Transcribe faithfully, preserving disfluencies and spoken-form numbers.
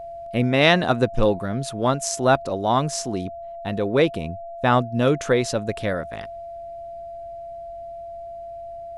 A man of the pilgrims once slept a long sleep, and awaking, found no trace of the caravan.